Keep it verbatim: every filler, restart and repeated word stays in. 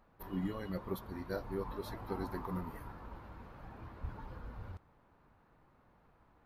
influyó en la prosperidad de otros sectores de economía.